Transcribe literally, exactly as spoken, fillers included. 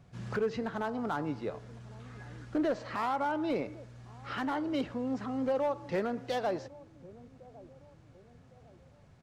그러신 하나님은 아니지요. 근데 사람이 하나님의 형상대로 되는 때가 있어요.